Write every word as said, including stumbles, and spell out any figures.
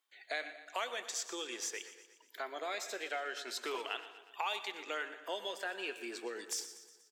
Um, I went to school, you see, and when I studied Irish in school, man, I didn't learn almost any of these words.